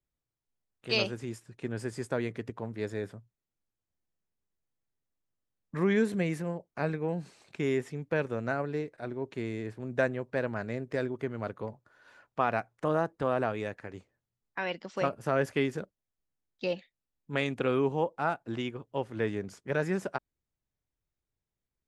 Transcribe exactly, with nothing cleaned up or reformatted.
Que no sé ¿Qué? si, est- que no sé si está bien que te confiese eso. Rubius me hizo algo que es imperdonable, algo que es un daño permanente, algo que me marcó para toda, toda la vida, Cari. A ver, ¿qué fue? Sa- ¿Sabes qué hizo? ¿Qué? Me introdujo a League of Legends. Gracias